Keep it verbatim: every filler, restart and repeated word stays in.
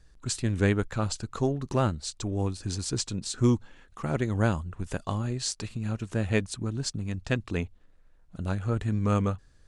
Christian Weber cast a cold glance towards his assistants, who, crowding around with their eyes sticking out of their heads, were listening intently, and I heard him murmur,